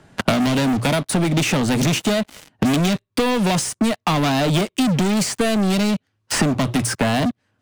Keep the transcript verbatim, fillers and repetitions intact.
mladému Karabcovi, když šel ze hřiště. Mně to vlastně ale je i do jisté míry sympatické,